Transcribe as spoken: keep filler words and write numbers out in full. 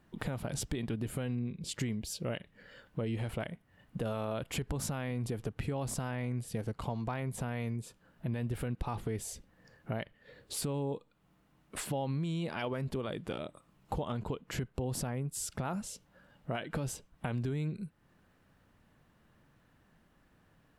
kind of like split into different streams, right? Where you have like the triple science, you have the pure science, you have the combined science, and then different pathways, right? So for me, I went to like the quote unquote triple science class, right? Because I'm doing